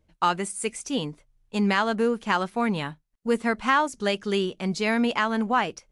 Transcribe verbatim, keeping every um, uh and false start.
August sixteenth, in Malibu, California, with her pals Blake Lee and Jeremy Allen White.